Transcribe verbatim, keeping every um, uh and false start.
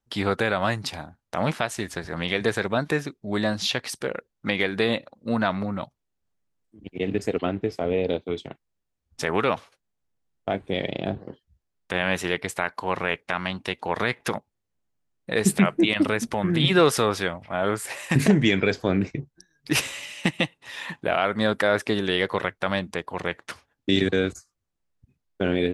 Quijote de la Mancha. Está muy fácil, socio. Miguel de Cervantes, William Shakespeare, Miguel de Unamuno. Miguel de Cervantes, a ver, socio, ¿Seguro? para que veas, socio. Déjeme decirle que está correctamente correcto. Está bien respondido, socio. A usted- Bien respondido. Le va a dar miedo cada vez que yo le diga correctamente, correcto. Y es- Pero mire,